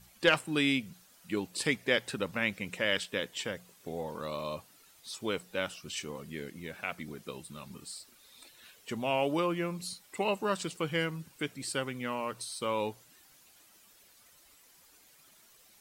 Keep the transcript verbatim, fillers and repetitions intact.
definitely you'll take that to the bank and cash that check for uh, Swift. That's for sure. You're you're happy with those numbers. Jamal Williams, twelve rushes for him, fifty-seven yards. So